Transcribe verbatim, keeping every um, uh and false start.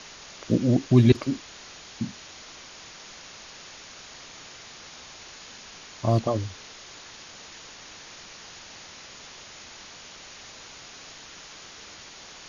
و و والاتن آه طبعًا.